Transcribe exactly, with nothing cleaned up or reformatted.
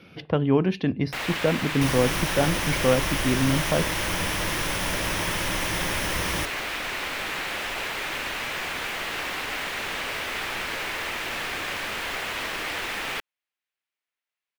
Vergleicht periodisch den Ist-Zustand mit dem Soll-Zustand und steuert ggf.